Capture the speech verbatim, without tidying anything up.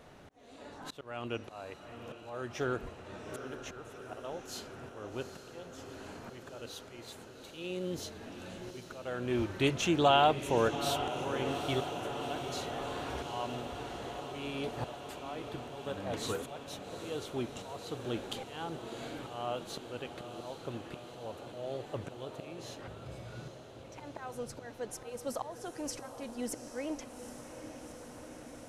surrounded by larger furniture for adults or with the kids. We've got a space for teens. We've got our new DigiLab for exploring electronics. Um, we have tried to build it as flexibly as we possibly can uh, so that it can welcome people of all abilities. ten thousand square foot space was also constructed using green tech.